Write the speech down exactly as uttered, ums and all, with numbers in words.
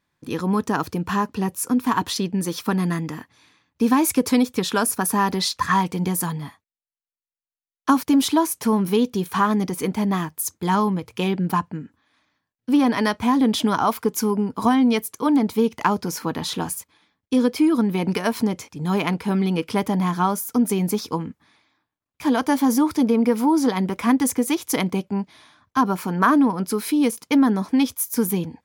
ihre Mutter auf dem Parkplatz und verabschieden sich voneinander. Die weißgetünchte Schlossfassade strahlt in der Sonne. Auf dem Schlossturm weht die Fahne des Internats, blau mit gelbem Wappen. Wie an einer Perlenschnur aufgezogen, rollen jetzt unentwegt Autos vor das Schloss. Ihre Türen werden geöffnet, die Neuankömmlinge klettern heraus und sehen sich um. Carlotta versucht in dem Gewusel ein bekanntes Gesicht zu entdecken, aber von Manu und Sophie ist immer noch nichts zu sehen.